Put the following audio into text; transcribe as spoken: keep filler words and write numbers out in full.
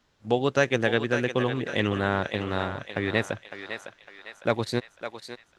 Bogotá, que es la capital de Colombia, en una, en una avioneta. La cuestión